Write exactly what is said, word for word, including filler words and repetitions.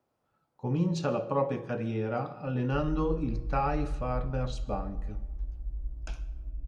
Comincia la propria carriera allenando il Thai Farmers Bank.